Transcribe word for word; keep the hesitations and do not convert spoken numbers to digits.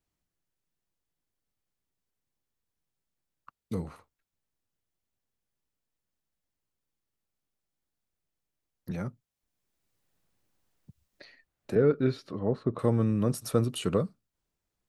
Oh, ja. Der ist rausgekommen neunzehnhundertzweiundsiebzig, oder?